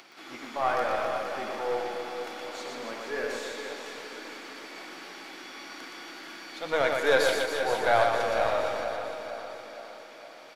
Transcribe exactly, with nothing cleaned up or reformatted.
You can buy a big bowl, something like this. Something like this for about uh,